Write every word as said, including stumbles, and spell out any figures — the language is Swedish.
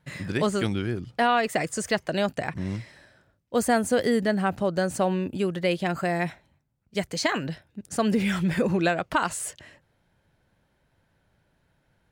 Drick så, om du vill. Ja, exakt. Så skrattar ni åt det. Mm. Och sen så i den här podden som gjorde dig kanske jättekänd, som du gör med Ola Rapace,